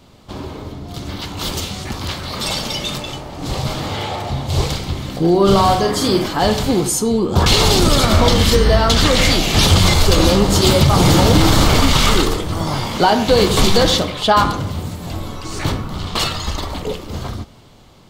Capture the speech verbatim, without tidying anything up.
古老的祭坛复苏了，控制两座祭坛就能解放龙骑士。蓝队取得首杀。